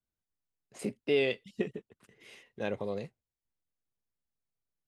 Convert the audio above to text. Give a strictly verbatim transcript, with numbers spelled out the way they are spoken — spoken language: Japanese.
設定。なるほどね。